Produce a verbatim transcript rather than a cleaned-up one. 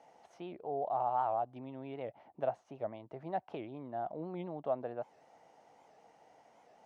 Sì, o a a diminuire drasticamente, fino a che in un minuto andrete a